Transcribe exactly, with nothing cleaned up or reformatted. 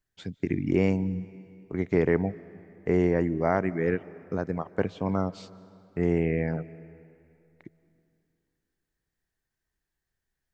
sentir bien, porque queremos eh, ayudar y ver a las demás personas eh,